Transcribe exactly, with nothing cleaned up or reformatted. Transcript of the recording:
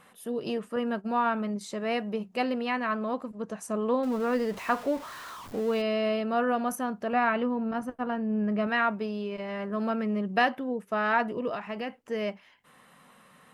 دسوقي، وفي مجموعة من الشباب بيتكلم يعني عن مواقف بتحصل لهم وبيقعدوا يضحكوا. ومرة مثلا طلع عليهم مثلا جماعة بي اللي هما من البدو، فقعدوا يقولوا حاجات